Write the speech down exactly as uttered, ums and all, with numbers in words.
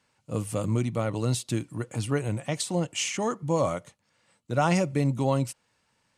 of uh, Moody Bible Institute, has written an excellent short book that I have been going through.